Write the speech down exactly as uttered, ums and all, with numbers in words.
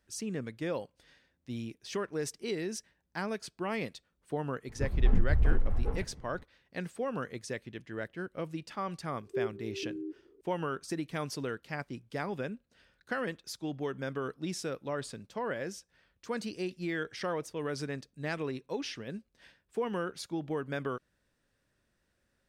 Sena McGill. The shortlist is Alex Bryant, former executive director of the X-Park and former executive director of the Tom Tom Foundation, former city councilor Kathy Galvin, current school board member Lisa Larson-Torres, twenty-eight-year Charlottesville resident Natalie Oshrin, former school board member